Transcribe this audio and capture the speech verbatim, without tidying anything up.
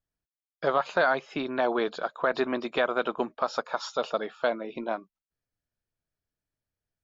Efallai aeth hi'n newid ac wedyn mynd i gerdded o gwmpas y castell ar ei phen ei hunain.